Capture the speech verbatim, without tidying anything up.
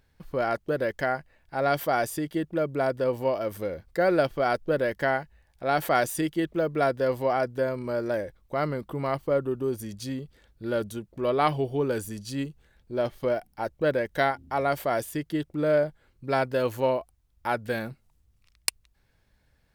ƒe akpe ɖeka alafa asiekɛ kple blaade-vɔ-eve. Ke le ƒe akpe ɖeka alafa asiekɛ kple blaade-vɔ-ade me le Kwame Nkrumah ƒe ɖoɖo zi dzi le dukplɔla xoxo le zi dzi le ƒe akpe ɖeka alafa asiekɛ kple blaade-vɔ-ade.